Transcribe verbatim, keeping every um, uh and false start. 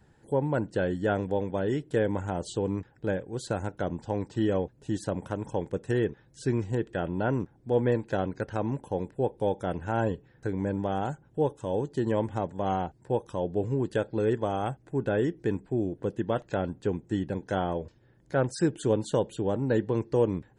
ความมั่นใจอย่างว่องไวแก่มหาชนและอุตสาหกรรมท่องเที่ยวที่สำคัญของประเทศซึ่งเหตุการณ์นั้นบ่แม่นการกระทำของพวกก่อการร้ายถึงแม้นว่าพวกเขาจะยอมรับว่าพวกเขาบ่ฮู้จักเลยว่าผู้ใดเป็นผู้ปฏิบัติการโจมตีดังกล่าวการสืบสวนสอบสวนในเบื้องต้น